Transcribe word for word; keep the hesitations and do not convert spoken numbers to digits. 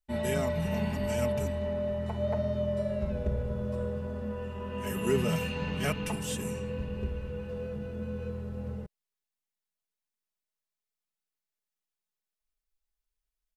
Bern from the mountain. A river out to sea.